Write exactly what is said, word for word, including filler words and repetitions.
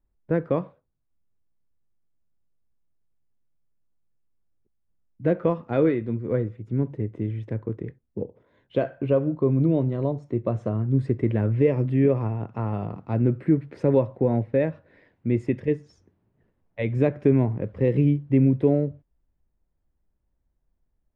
D'accord. D'accord. Ah oui, donc ouais, effectivement, t'es, t'es juste à côté. Bon, J'a- j'avoue, comme nous en Irlande, c'était pas ça, hein. Nous, c'était de la verdure à, à, à ne plus savoir quoi en faire. Mais c'est très... Exactement. La prairie, des moutons.